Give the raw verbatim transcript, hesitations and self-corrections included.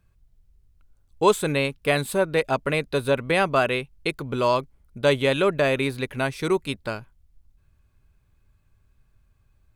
ਉਸ ਨੇ ਕੈਂਸਰ ਦੇ ਆਪਣੇ ਤਜਰਬਿਆਂ ਬਾਰੇ ਇੱਕ ਬਲੌਗ, ਦ ਯੈਲੋ ਡਾਇਰੀਜ਼ ਲਿਖਣਾ ਸ਼ੁਰੂ ਕੀਤਾ।